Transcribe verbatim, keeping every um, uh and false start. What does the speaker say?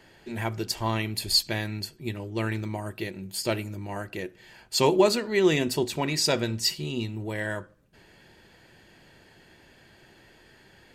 didn't have the time to spend, you know, learning the market and studying the market. So it wasn't really until twenty seventeen where